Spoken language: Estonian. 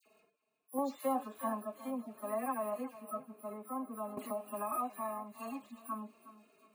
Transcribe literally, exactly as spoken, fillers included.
Uus seadus tähendab siinsitele era- ja riskikapitalifondide välistele asjaajamisele lihtsustamist.